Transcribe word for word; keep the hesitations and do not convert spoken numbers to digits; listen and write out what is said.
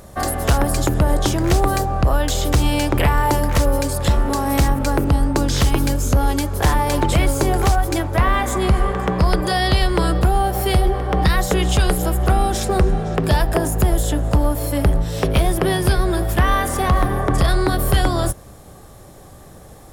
Спросишь, почему я больше не играю грусть? Мой абонент больше не в зоне твоих. Ведь сегодня праздник, удали мой профиль. Наши чувства в прошлом, как остывший кофе. Из безумных фраз я